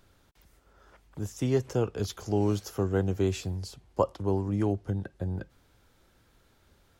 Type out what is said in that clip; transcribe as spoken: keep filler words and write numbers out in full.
The theatre is closed for renovations but will reopen in